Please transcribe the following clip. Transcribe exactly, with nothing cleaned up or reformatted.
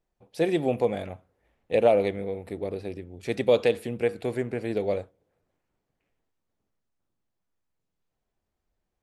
Serie T V un po' meno. È raro che, mi, che guardo serie T V. Cioè, tipo a te il film pref- tuo film preferito qual è?